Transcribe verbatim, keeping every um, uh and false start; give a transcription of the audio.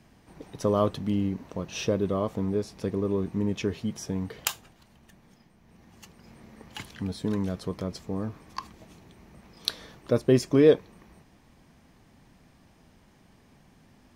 it's allowed to be what shedded off in this. It's like a little miniature heat sink. I'm assuming that's what that's for. That's basically it.